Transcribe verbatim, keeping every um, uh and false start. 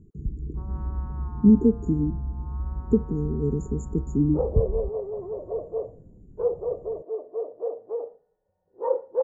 Никакие. Тупая выросла скотина.